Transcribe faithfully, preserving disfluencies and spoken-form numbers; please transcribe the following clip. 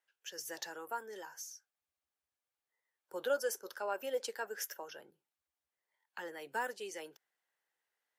przez zaczarowany las. Po drodze spotkała wiele ciekawych stworzeń, ale najbardziej zainteresowała